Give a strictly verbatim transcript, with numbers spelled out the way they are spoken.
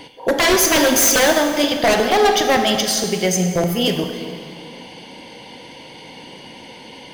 O país valenciano é um território relativamente subdesenvolvido